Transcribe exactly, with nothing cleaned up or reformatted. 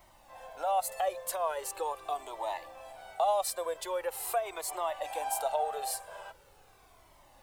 Last eight ties got underway. Arsenal enjoyed a famous night against the holders.